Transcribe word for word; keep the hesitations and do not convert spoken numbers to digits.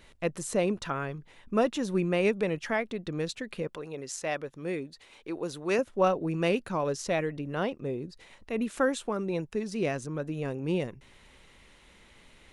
At the same time, much as we may have been attracted to Mister Kipling in his Sabbath moods, it was with what we may call his Saturday night moods that he first won the enthusiasm of the young men.